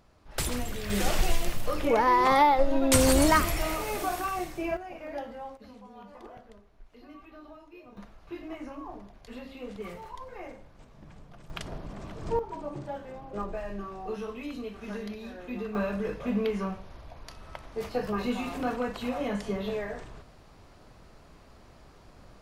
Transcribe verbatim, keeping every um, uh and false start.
Okay. Voilà. See you later. Je n'ai plus d'endroit où vivre, plus de maison. Je suis S D F. Non, ben non. Aujourd'hui, je n'ai plus de lit, plus de meubles, plus de maison. J'ai juste ma voiture et un siège.